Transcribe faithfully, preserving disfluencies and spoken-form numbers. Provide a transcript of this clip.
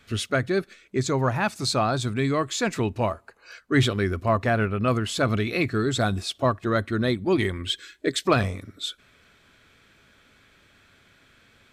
perspective, it's over half the size of New York's Central Park. Recently, the park added another seventy acres, and its park director Nate Williams explains.